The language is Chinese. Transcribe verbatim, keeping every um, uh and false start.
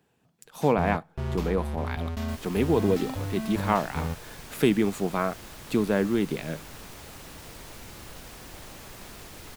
后来啊就没有后来了，就没过多久，这笛卡尔啊肺病复发，就在瑞典